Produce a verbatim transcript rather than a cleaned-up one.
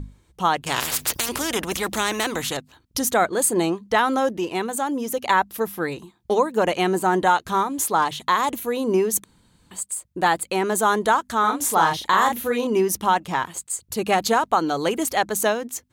Podcasts included with your Prime membership. To start listening, download the Amazon Music app for free or go to amazon.com slash ad-free news podcasts. That's amazon.com slash ad-free news podcasts to catch up on the latest episodes,